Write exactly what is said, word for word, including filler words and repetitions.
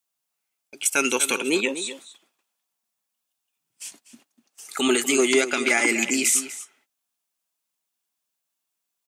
Aquí están dos tornillos. Como les digo, yo ya cambié el iris